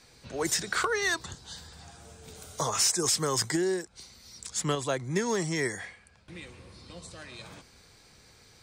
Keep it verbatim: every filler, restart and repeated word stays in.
Boy, to the crib. Oh, it still smells good. Smells like new in here. Don't start it yet.